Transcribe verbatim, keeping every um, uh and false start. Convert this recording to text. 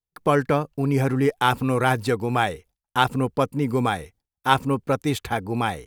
एकपल्ट उनीहरूले आफ्नो राज्य गुमाए, आफ्नो पत्नी गुमाए, आफ्नो प्रतिष्ठा गुमाए।